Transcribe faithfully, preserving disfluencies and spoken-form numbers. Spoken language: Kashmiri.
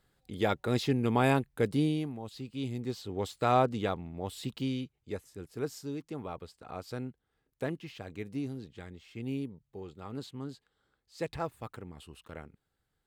یا کٲنٛسہِ نمایاں قدیم موسیقی ہٕنٛدِس وۄستاد یا موسیقی یتھ سلسلس سۭتۍ تِم وابستہٕ آسن تمہِ چہِ شٲگِردی ہٕنٛز جانشینی بوزناونس منٛز سٮ۪ٹھاہ فخر محسوٗس کران۔